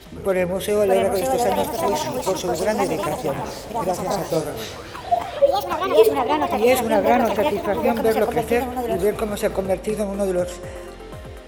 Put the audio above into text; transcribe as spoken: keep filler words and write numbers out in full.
por el Museo Valera por estos años y por su gran dedicación. Gracias a todos. Y es una gran, y es una gran satisfacción verlo crecer y ver cómo se ha convertido en uno de los